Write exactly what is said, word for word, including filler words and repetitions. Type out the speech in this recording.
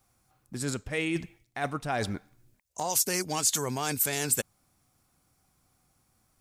This is a paid advertisement. Allstate wants to remind fans that